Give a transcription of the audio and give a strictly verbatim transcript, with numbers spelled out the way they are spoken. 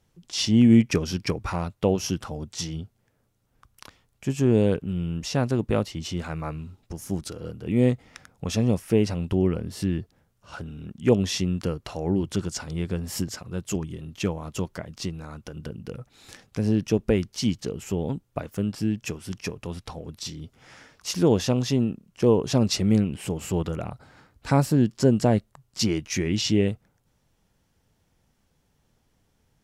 其余 百分之九十九 都是投机。就觉得，嗯，下这个标题其实还蛮不负责任的，因为我相信有非常多人是很用心的投入这个产业跟市场，在做研究啊、做改进啊等等的，但是就被记者说 百分之九十九 都是投机。其实我相信，就像前面所说的啦，它是正在解决一些